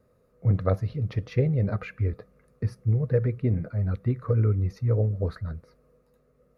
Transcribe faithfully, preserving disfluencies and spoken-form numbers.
Und was sich in Tschetschenien abspielt, ist nur der Beginn einer Dekolonisierung Russlands.